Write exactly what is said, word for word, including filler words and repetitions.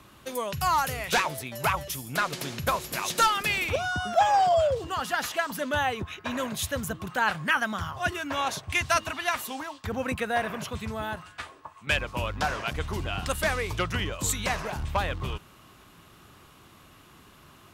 World Horas! Rousey, Rauchu, nada com dois graus. Tommy! Uh! Nós já chegámos a meio e não nos estamos a portar nada mal. Olha nós, quem está a trabalhar sou eu. Acabou a brincadeira, vamos continuar. Metapod, Marowak, Akuna, Clefairy, Dodrio, Seadra, Fireproof.